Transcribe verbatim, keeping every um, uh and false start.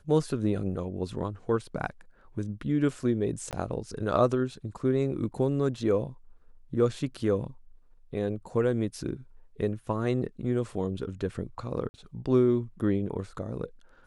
Most of the young nobles were on horseback, with beautifully made saddles, and others, including Ukon no Jio, Yoshikiyo, and Koremitsu, in fine uniforms of different colors, blue, green, or scarlet.